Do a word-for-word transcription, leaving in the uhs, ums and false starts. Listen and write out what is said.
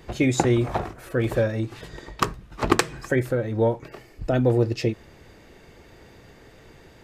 Q C three thirty, three thirty watt. Don't bother with the cheap.